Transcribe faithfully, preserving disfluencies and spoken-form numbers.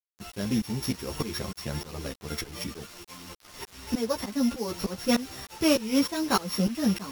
在例行记者会上谴责了美国的这一举动。美国财政部昨天对于香港行政长